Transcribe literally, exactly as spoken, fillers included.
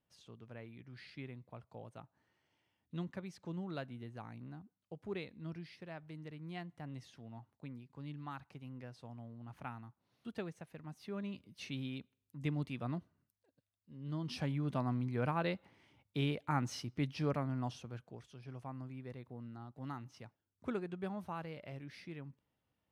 adesso dovrei riuscire in qualcosa. Non capisco nulla di design, oppure non riuscirei a vendere niente a nessuno, quindi con il marketing sono una frana. Tutte queste affermazioni ci demotivano, non ci aiutano a migliorare e anzi peggiorano il nostro percorso, ce lo fanno vivere con, con ansia. Quello che dobbiamo fare è riuscire un